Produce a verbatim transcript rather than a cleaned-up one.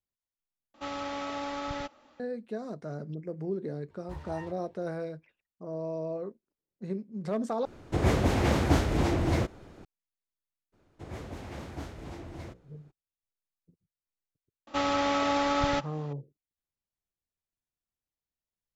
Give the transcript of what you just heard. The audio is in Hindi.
ए, क्या आता है, मतलब भूल गया है। का, कांगड़ा आता है, और हिम- धर्मशाला। हाँ।